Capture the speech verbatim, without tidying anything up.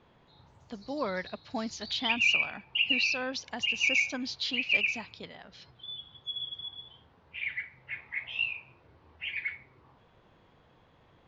The board appoints a chancellor, who serves as the system's chief executive.